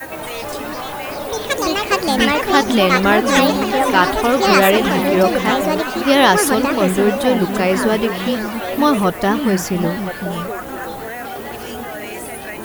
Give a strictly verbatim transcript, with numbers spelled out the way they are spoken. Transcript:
লেণ্ডমাৰ্কখন কাঠৰ ঘোঁৰাৰে ঢাকি ৰখা ইয়াৰ আচল সৌন্দৰ্য লুকাই যোৱা দেখি মই হতাশ হৈছিলোঁ।